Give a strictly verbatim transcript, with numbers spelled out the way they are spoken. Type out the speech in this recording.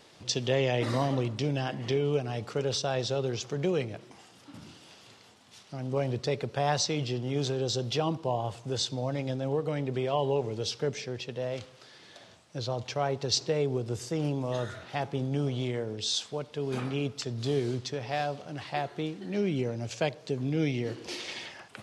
Today I normally do not do, and I criticize others for doing it. I'm going to take a passage and use it as a jump off this morning, and then we're going to be all over the Scripture today, as I'll try to stay with the theme of Happy New Year's. What do we need to do to have a happy New Year, an effective New Year?